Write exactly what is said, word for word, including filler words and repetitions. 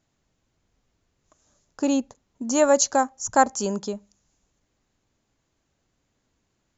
крид девочка с картинки